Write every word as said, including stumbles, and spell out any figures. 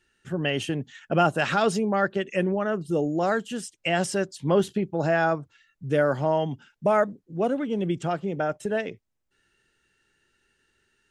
information about the housing market and one of the largest assets most people have, their home. Barb, what are we going to be talking about today?